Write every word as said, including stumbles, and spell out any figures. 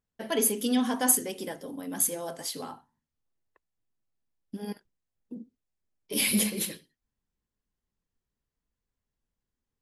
やっぱり責任を果たすべきだと思いますよ、私は。うん。いやいやいや。